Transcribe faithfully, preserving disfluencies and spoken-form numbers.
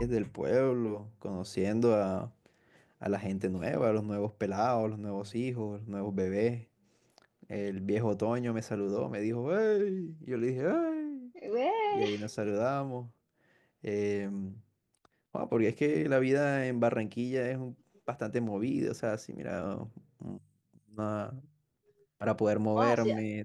del pueblo, conociendo a, a la gente nueva, a los nuevos pelados, los nuevos hijos, los nuevos bebés. El viejo otoño me saludó, me dijo, ¡hey! Y yo le dije, ¡hey! Y ahí nos saludamos. Em, ah, porque es que la vida en Barranquilla es un- bastante movida, o sea, sí, mira, un- una- para poder O sea, moverme,